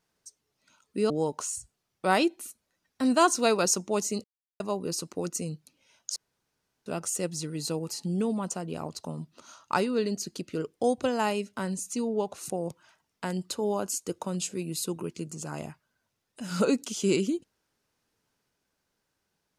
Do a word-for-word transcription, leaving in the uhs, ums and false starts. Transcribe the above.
We all works, right? And that's why we're supporting whoever we're supporting to accept the result, no matter the outcome. Are you willing to keep your hope alive and still work for and towards the country you so greatly desire? Okay.